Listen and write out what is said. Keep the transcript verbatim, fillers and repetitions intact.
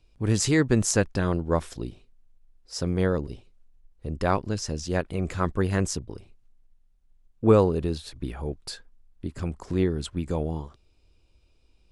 What has here been set down roughly, summarily, and doubtless as yet incomprehensibly, will, it is to be hoped, become clear as we go on.